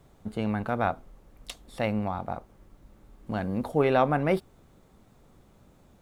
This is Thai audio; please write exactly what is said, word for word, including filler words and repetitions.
จริงมันก็แบบเซ็งว่ะแบบเหมือนคุยแล้วมันไม่